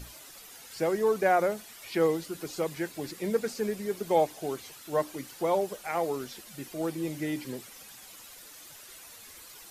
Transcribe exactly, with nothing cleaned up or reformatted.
Cellular data shows that the subject was in the vicinity of the golf course roughly twelve hours before the engagement.